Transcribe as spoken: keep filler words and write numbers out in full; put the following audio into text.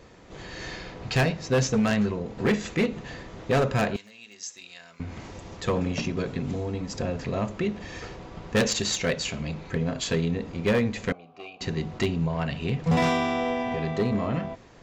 Okay, so that's the main little riff bit. The other part you need is the um, told me she worked in the morning and started to laugh bit. That's just straight strumming pretty much. So you, you're going to, from your D to the D minor here. You go to D minor,